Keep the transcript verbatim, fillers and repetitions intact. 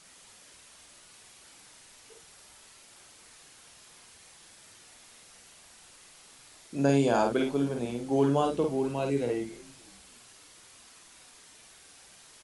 नहीं यार, बिल्कुल भी नहीं, गोलमाल तो गोलमाल ही रहेगी।